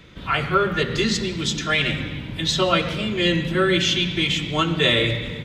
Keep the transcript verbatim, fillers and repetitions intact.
I heard that Disney was training, and so I came in very sheepish one day